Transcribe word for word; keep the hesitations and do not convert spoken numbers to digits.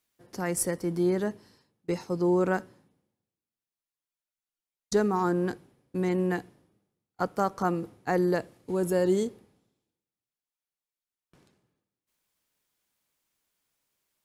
تايسة تدير بحضور جمع من الطاقم الوزاري